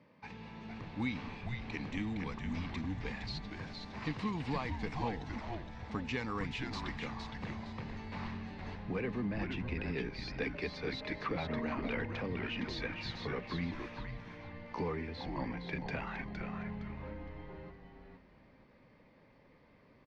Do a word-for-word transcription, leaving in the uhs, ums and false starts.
We, we can do what we do best. Improve life at home for generations to come. Whatever magic it is that gets us to crowd around our television sets for a brief, glorious moment in time.